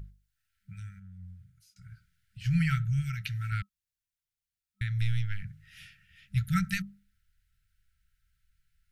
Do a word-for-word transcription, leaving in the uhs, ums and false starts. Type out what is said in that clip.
no junho agora, que é maravilhoso, é meio inverno. E quanto tempo